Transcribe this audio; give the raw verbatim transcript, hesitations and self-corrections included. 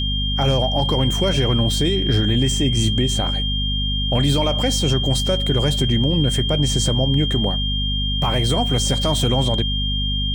Alors, encore une fois, j'ai renoncé, je l'ai laissé exhiber sa raie. En lisant la presse, je constate que le reste du monde ne fait pas nécessairement mieux que moi. Par exemple, certains se lancent dans des